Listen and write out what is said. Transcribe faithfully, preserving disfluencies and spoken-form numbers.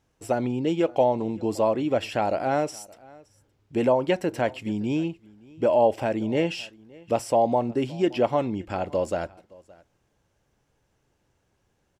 زمینه قانونگذاری و شرع است، ولایت تکوینی به آفرینش و ساماندهی جهان می پردازد.